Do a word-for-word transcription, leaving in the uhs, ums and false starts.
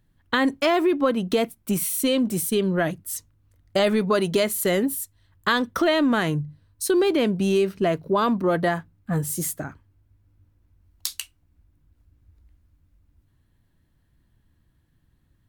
and everybody get the same the same right. Everybody get sense and clear mind, so make them behave like one brother and sister.